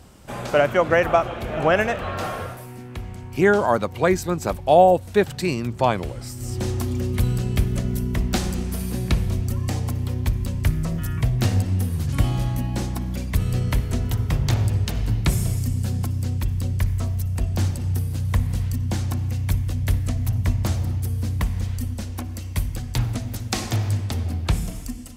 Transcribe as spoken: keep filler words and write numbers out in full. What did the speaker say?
But I feel great about winning it. Here are the placements of all fifteen finalists.